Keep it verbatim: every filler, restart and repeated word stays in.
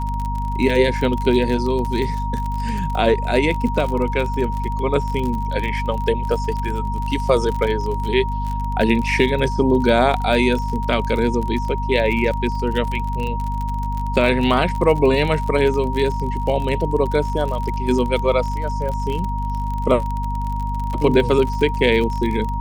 E aí achando que eu ia resolver. Aí, aí é que tá a burocracia, porque quando assim a gente não tem muita certeza do que fazer pra resolver, a gente chega nesse lugar, aí assim, tá, eu quero resolver isso aqui. Aí a pessoa já vem com... traz mais problemas pra resolver, assim, tipo, aumenta a burocracia. Não, tem que resolver agora assim, assim, assim, pra poder fazer o que você quer. Ou seja,